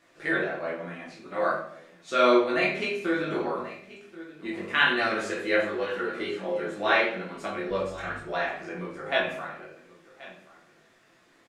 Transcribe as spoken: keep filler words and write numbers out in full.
appear that way when they answer the door. So when they peek through the door, you can kind of notice if you ever look through a peek hole, there's light, and then when somebody looks, it turns black because they move their head in front of it.